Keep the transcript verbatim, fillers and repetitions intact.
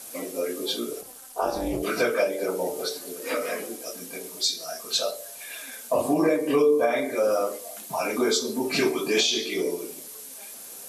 गरेको छु। आज यो पृथक कार्यक्रममा उपस्थित हुनु अत्यन्तै खुसी लागेको छ। फुड एन्ड क्लोथ ब्याङ्क भनेको यसको मुख्य उद्देश्य के हो?